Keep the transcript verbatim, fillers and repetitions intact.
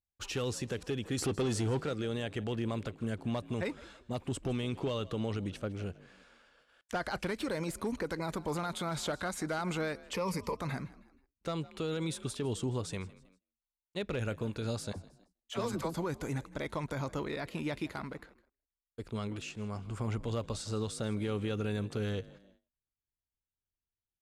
Chelsea, tak vtedy Crystal Palace ich okradli o nejaké body, mám takú nejakú matnú, matnú spomienku, ale to môže byť fakt, že... Tak a tretiu remísku, keď tak na to pozerám, čo nás čaká, si dám, že Chelsea Tottenham. Tam to remísku s tebou súhlasím. Neprehra Conte zase. Chelsea to, to bude to inak pre Conteho, to bude jaký, jaký comeback. Peknú angličtinu má. Dúfam, že po zápase sa dostanem k jeho vyjadreniam, to je...